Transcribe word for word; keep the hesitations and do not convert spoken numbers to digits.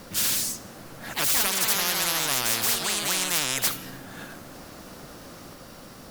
At some time in our lives, we need